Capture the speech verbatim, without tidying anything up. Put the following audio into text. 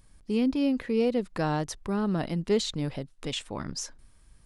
The Indian creative gods Brahma and Vishnu had fish forms.